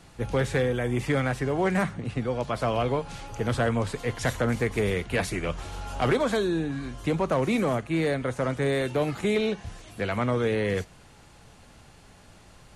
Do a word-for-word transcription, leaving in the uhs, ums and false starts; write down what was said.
Después eh, la edición ha sido buena y luego ha pasado algo que no sabemos exactamente qué, qué ha sido. Abrimos el tiempo taurino aquí en Restaurante Don Gil de la mano de